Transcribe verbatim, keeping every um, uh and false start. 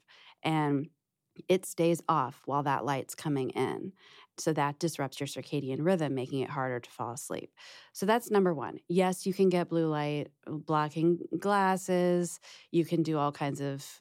and it stays off while that light's coming in. So that disrupts your circadian rhythm, making it harder to fall asleep. So that's number one. Yes, you can get blue light blocking glasses. You can do all kinds of